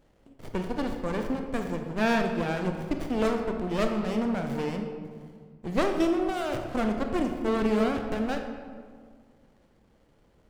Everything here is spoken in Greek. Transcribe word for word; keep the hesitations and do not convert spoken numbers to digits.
Τις περισσότερες φορές με τα ζευγάρια, γιατί τις λόγους που δουλεύουν να είναι μαζί, δεν δίνουν χρονικό περιθώριο για να